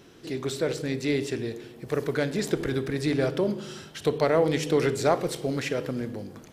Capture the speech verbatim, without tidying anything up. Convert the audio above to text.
Государственные деятели и пропагандисты предупредили о том, что пора уничтожить Запад с помощью атомной бомбы.